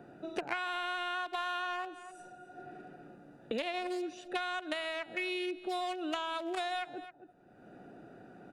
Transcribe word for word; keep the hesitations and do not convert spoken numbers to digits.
trabas Euskal Herriko lauer